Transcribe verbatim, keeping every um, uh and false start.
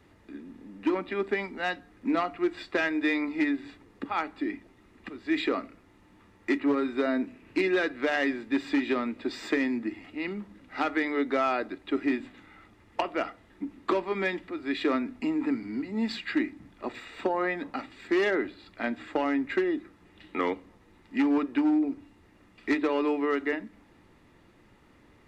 Don't you think that notwithstanding his party position, it was an ill-advised decision to send him, having regard to his other government position in the Ministry of Foreign Affairs and Foreign Trade? No. You would do it all over again?